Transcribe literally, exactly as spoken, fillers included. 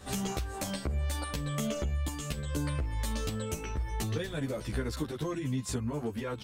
Ben arrivati cari ascoltatori, inizia un nuovo viaggio